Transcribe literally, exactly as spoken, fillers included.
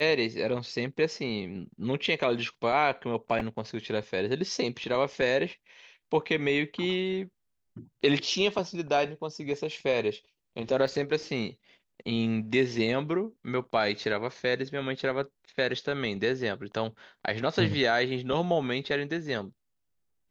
férias eram sempre assim, não tinha aquela desculpa, ah, que meu pai não conseguiu tirar férias. Ele sempre tirava férias, porque meio que ele tinha facilidade em conseguir essas férias. Então era sempre assim, em dezembro, meu pai tirava férias e minha mãe tirava férias também, em dezembro. Então, as nossas Uhum. viagens normalmente eram em dezembro.